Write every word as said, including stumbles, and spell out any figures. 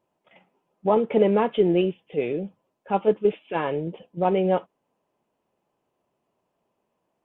One can imagine these two, covered with sand, running up